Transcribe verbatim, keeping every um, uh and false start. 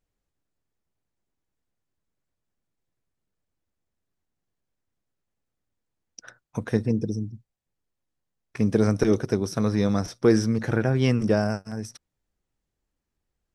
Ok, qué interesante. Qué interesante veo que te gustan los idiomas. Pues mi carrera bien, ya